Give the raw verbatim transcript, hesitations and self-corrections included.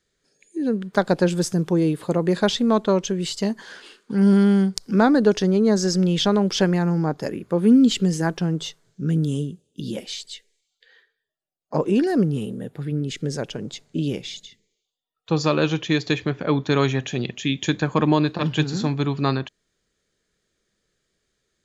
Taka też występuje i w chorobie Hashimoto oczywiście. Mamy do czynienia ze zmniejszoną przemianą materii. Powinniśmy zacząć mniej jeść. O ile mniej my powinniśmy zacząć jeść? To zależy, czy jesteśmy w eutyrozie, czy nie. Czyli czy te hormony tarczycy mhm. są wyrównane.